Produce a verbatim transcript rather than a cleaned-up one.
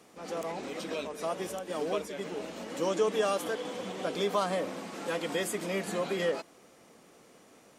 चाह रहा हूँ और साथ ही साथ यहाँ ओल्ड सिटी को जो जो भी आज तक तकलीफा है, यहाँ की बेसिक नीड्स जो भी है